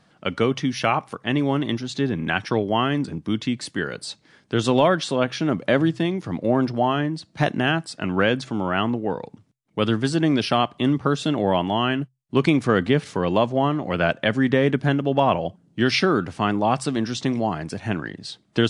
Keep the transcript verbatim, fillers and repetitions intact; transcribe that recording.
a go-to shop for anyone interested in natural wines and boutique spirits. There's a large selection of everything from orange wines, pet nats, and reds from around the world. Whether visiting the shop in person or online, looking for a gift for a loved one, or that everyday dependable bottle, you're sure to find lots of interesting wines at Henry's. There's